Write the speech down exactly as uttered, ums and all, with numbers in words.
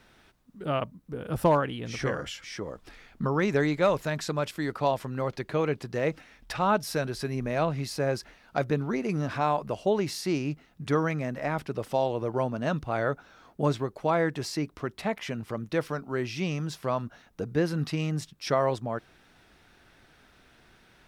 uh, authority in the sure, parish. Sure, sure. Marie, there you go. Thanks so much for your call from North Dakota today. Todd sent us an email. He says, I've been reading how the Holy See, during and after the fall of the Roman Empire, was required to seek protection from different regimes, from the Byzantines to Charles Martel.